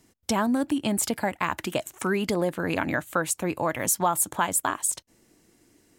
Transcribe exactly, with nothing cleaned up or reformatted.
Download the Instacart app to get free delivery on your first three orders while supplies last.